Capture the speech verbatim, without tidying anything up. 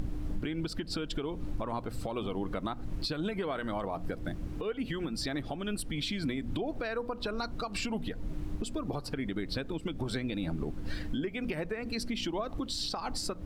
Brain biscuit search करो और वहाँ पे फॉलो ज़रूर करना। चलने के बारे में और बात करते हैं। अर्ली ह्यूमंस यानी होमिनिन स्पीशीज़ ने दो पैरों पर चलना कब शुरू किया, उस पर बहुत सारी डिबेट्स हैं, तो उसमें घुसेंगे नहीं हम लोग। लेकिन कहते हैं कि इसकी शुरुआत कुछ साठ